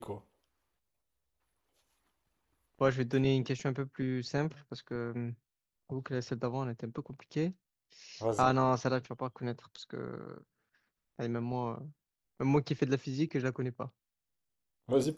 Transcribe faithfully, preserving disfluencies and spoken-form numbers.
Quoi? Bon, je vais te donner une question un peu plus simple parce que hum, j'avoue que celle d'avant, elle était un peu compliquée. Ah Vas-y. non, celle-là, tu vas pas connaître parce que allez, même moi, euh, même moi qui fais de la physique, je la connais pas. Vas-y,